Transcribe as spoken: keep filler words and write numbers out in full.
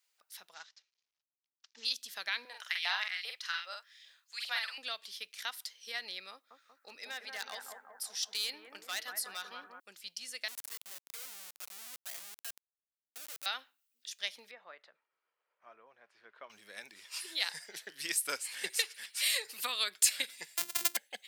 verbracht. Wie ich die vergangenen drei Jahre erlebt habe, wo ich meine unglaubliche Kraft hernehme, um immer wieder aufzustehen und weiterzumachen, und wie diese ganze darüber sprechen wir heute. Hallo und herzlich willkommen, liebe Andy. Ja. Wie ist das? Verrückt.